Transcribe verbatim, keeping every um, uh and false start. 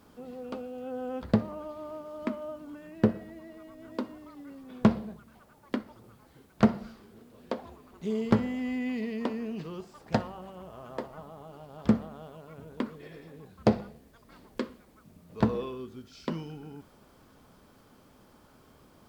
In the sky, does it sure